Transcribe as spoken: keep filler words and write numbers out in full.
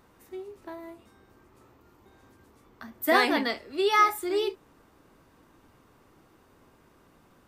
Sweet bye. あ、ザーガの We are sweet